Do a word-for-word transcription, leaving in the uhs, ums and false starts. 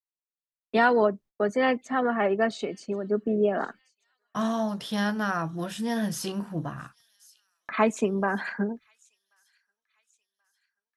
呀，我我现在差不多还有一个学期我就毕业了，哦，天呐，博士念得很辛苦吧？还行吧。